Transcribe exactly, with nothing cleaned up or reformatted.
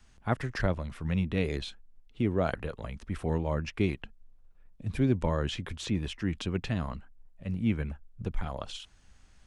After traveling for many days, he arrived at length before a large gate, and through the bars he could see the streets of a town, and even the palace.